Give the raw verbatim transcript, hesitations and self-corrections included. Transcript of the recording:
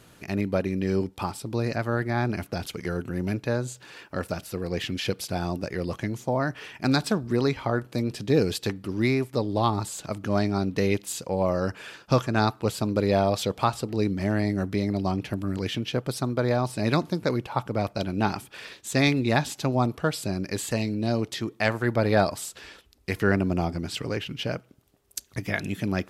anybody new possibly ever again, if that's what your agreement is, or if that's the relationship style that you're looking for. And that's a really hard thing to do, is to grieve the loss of going on dates or hooking up with somebody else, or possibly marrying or being in a long-term relationship with somebody else. And I don't think that we talk about that enough. Saying yes to one person is saying no to everybody else if you're in a monogamous relationship. Again, you can like